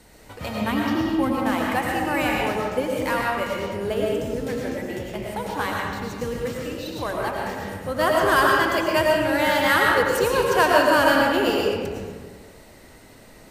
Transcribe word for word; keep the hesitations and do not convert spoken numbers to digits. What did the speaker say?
In nineteen forty-nine, Gussie Moran wore this outfit with lace bloomers underneath, and sometimes she was feeling risky, she wore leopards. Well, that's not authentic Gussie Moran outfit. She must have those on underneath.